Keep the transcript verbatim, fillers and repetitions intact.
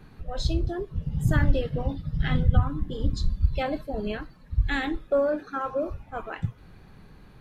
Washington, San Diego, and Long Beach, California, and Pearl Harbor, Hawaii.